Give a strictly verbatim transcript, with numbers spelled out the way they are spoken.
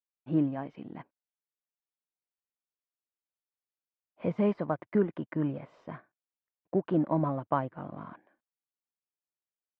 hiljaisille. He seisovat kylki kyljessä, kukin omalla paikallaan.